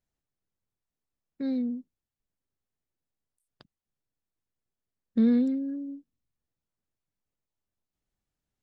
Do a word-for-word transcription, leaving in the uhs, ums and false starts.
うん。うーん。